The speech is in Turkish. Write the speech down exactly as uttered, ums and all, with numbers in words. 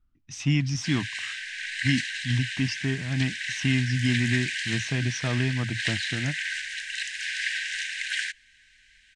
Seyircisi yok. Bir ligde işte hani seyirci geliri vesaire sağlayamadıktan sonra